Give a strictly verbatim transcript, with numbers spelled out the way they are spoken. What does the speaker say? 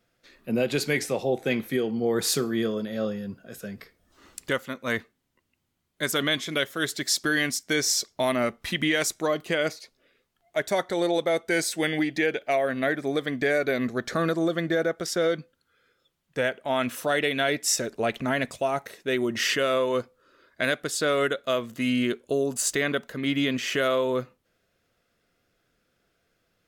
And that just makes the whole thing feel more surreal and alien, I think. Definitely. As I mentioned, I first experienced this on a P B S broadcast. I talked a little about this when we did our Night of the Living Dead and Return of the Living Dead episode. That on Friday nights at like nine o'clock, they would show an episode of the old stand-up comedian show